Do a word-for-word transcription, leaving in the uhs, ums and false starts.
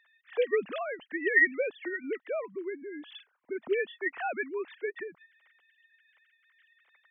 Over time, the young investor looked out the windows, but wished the cabin was fitted.